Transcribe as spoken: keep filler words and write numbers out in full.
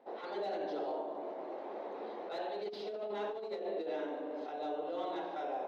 همه در جهاد. بعد میگه چرا نباید برن؟ فلولا نفر